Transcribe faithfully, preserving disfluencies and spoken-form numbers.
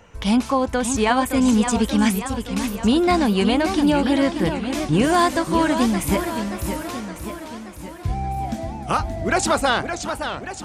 健康と幸せに導きます。みんなの夢の企業グループ、ニューアートホールディングス。あ、浦島さん、